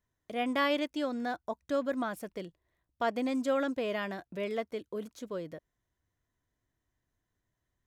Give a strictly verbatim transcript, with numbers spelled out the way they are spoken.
രണ്ടായിരത്തിഒന്ന് October മാസത്തിൽ പതിനഞ്ചോളം പേരാണ് വെള്ളത്തിൽ ഒലിച്ചുപോയത്.